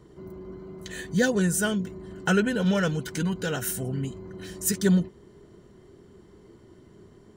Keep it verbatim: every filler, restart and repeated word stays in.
Yahweh Nzambe alobi na mwana mutu ke nota la fourmi c'est que